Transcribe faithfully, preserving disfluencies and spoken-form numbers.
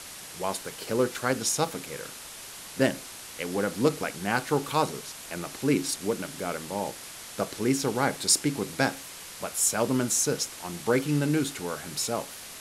whilst the killer tried to suffocate her. Then, it would have looked like natural causes, and the police wouldn't have got involved. The police arrived to speak with Beth, but seldom insist on breaking the news to her himself.